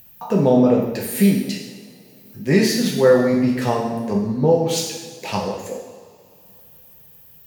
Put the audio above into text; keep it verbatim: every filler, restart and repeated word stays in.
the moment of defeat, this is where we become the most powerful.